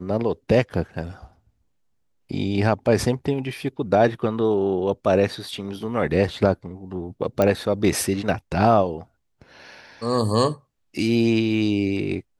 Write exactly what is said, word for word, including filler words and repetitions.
na loteca, cara. E, rapaz, sempre tenho dificuldade quando aparece os times do Nordeste lá, quando aparece o A B C de Natal. Aham. E